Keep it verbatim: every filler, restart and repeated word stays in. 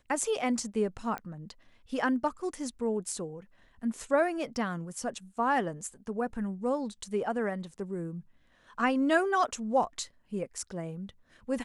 As he entered the apartment, he unbuckled his broadsword, and throwing it down with such violence that the weapon rolled to the other end of the room, "I know not what," he exclaimed, "with